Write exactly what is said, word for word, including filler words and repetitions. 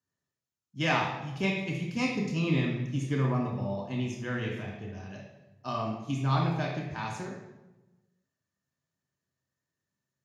Yeah, you can't if you can't contain him, he's gonna run the ball, and he's very effective at it. Um, he's not an effective passer.